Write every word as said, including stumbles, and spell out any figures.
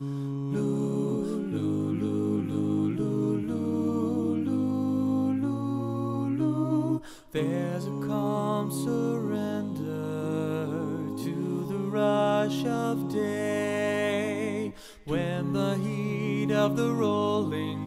There's a calm surrender to the rush of day when the heat of the rolling